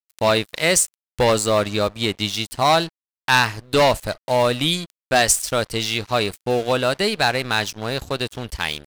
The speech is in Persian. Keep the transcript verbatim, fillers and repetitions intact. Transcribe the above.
پنج اس بازاریابی دیجیتال اهداف عالی و استراتژی های فوق‌العاده‌ای برای مجموعه خودتون تعیین